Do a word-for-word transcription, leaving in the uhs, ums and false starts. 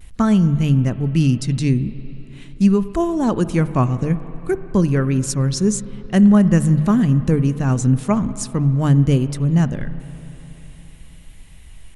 fine thing that will be to do. You will fall out with your father, cripple your resources, and one doesn't find thirty thousand francs from one day to another.